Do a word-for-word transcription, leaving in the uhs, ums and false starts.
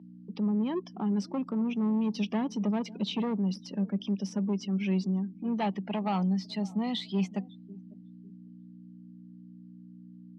Это момент, а насколько нужно уметь ждать и давать очередность э, каким-то событиям в жизни. Да, ты права. У нас сейчас, знаешь, есть так